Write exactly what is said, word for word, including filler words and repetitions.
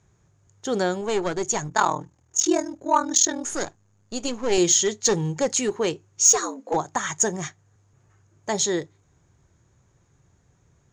祝能为我的讲道添光生色，一定会使整个聚会效果大增啊！但是